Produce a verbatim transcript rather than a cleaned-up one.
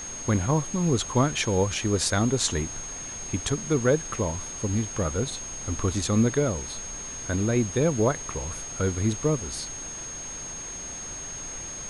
When Halfman was quite sure she was sound asleep, he took the red cloth from his brothers and put it on the girls, and laid their white cloth over his brothers.